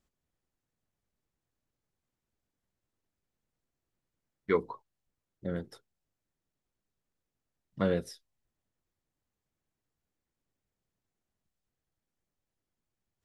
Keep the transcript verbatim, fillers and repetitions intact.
Yok. Evet. Evet.